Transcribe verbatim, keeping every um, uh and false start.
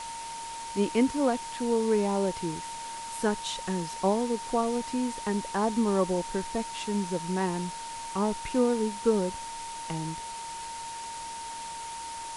The intellectual realities, such as all the qualities and admirable perfections of man, are purely good and